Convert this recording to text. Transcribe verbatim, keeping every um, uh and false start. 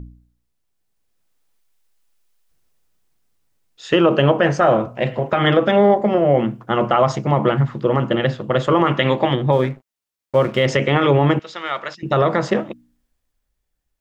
Sí, lo tengo pensado. Es, co- también lo tengo como anotado así como a planes futuro mantener eso. Por eso lo mantengo como un hobby. Porque sé que en algún momento se me va a presentar la ocasión.